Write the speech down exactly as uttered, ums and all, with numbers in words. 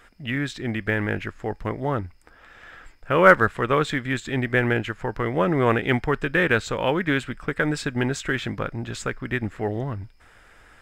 used Indie Band Manager four point one. However, for those who've used Indie Band Manager four point one, we want to import the data. So all we do is we click on this administration button, just like we did in four point one.